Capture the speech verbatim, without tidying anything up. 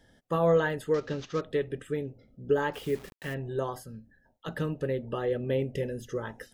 Power lines were constructed between Blackheath and Lawson, accompanied by a maintenance track.